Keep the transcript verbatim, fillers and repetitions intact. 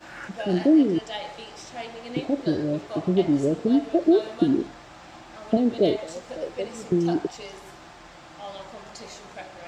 But at the end of the day, it beats training in England. We've got excellent at the moment. And we've been able to put the finishing touches on our competition preparation.